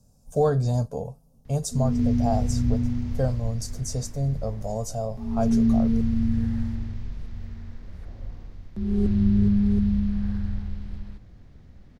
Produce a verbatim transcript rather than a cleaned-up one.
For example, ants mark their paths with pheromones consisting of volatile hydrocarbons.